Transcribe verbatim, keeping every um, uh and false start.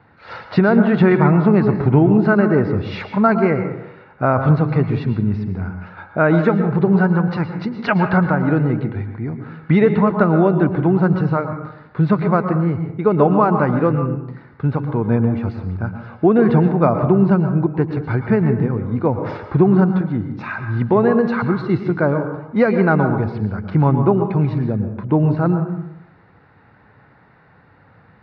지난주 저희 방송에서 부동산에 대해서 시원하게 분석해 주신 분이 있습니다. 이 정부 부동산 정책 진짜 못한다 이런 얘기도 했고요. 미래통합당 의원들 부동산 재산 분석해 봤더니 이건 너무한다 이런 분석도 내놓으셨습니다. 오늘 정부가 부동산 공급 대책 발표했는데요. 이거 부동산 투기 자, 이번에는 잡을 수 있을까요? 이야기 나눠보겠습니다. 김원동 경실련 부동산